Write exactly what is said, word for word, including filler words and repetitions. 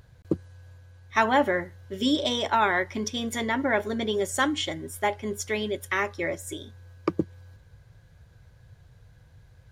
However, V A R contains a number of limiting assumptions that constrain its accuracy.